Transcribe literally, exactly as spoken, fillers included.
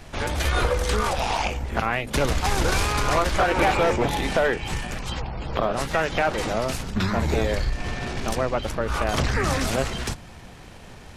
Nah, I ain't killing. I wanna try to cap it when she's hurt. Oh, don't try to cap it, dog. Don't, try to cap it. Don't worry about the first cap. Unless